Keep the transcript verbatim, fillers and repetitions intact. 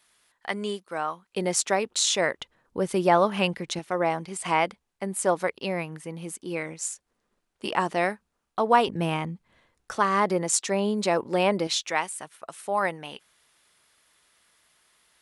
A Negro, in a striped shirt, with a yellow handkerchief around his head and silver earrings in his ears. The other, a white man, clad in a strange, outlandish dress of a foreign make.